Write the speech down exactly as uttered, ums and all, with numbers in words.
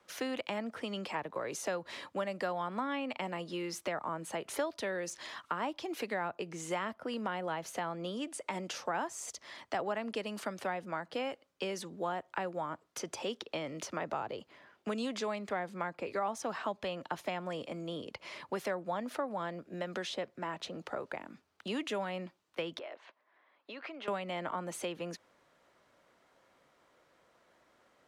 food and cleaning categories. So when I go online and I use their on-site filters, I can figure out exactly my lifestyle needs and trust that what I'm getting from Thrive Market is what I want to take into my body. When you join Thrive Market, you're also helping a family in need with their one-for-one membership matching program. You join, they give. You can join in on the savings